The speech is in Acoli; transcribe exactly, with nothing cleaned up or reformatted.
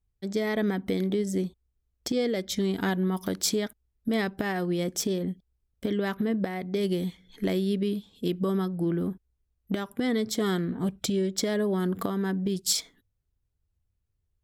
Ajara Mapinduzi tye lacung i ot moko cik me apar wiye acel pi lwak me bar dege layibi i boma gulu dok bene con otiyo calo won kom abic.